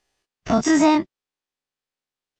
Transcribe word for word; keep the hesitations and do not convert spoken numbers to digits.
突然。